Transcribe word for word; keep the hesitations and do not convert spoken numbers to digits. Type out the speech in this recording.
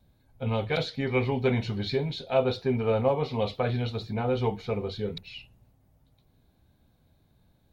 En el cas que hi resulten insuficients, ha d'estendre de noves en les pàgines destinades a observacions.